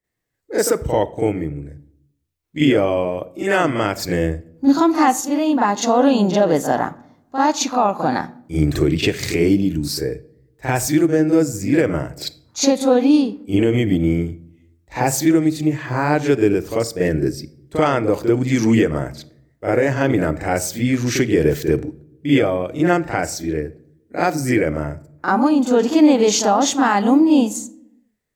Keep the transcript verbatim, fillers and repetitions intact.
مثل پاکن میمونه. بیا اینم متنه. میخوام تصویر این بچه ها رو اینجا بذارم. باید چی کار کنم؟ اینطوری که خیلی لوسه. تصویر رو بنداز زیر متن. چطوری؟ اینو میبینی؟ تصویر رو میتونی هر جا دلت خواست بندازی. تو انداخته بودی روی متن. برای همینم تصویر روشو گرفته بود. بیا اینم تصویرت. رفت زیر متن. اما اینطوری که نوشته هاش معلوم نیست.